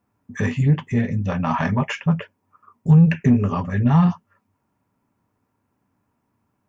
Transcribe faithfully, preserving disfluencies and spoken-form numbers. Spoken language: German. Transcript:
erhielt er in seiner Heimatstadt und in Ravenna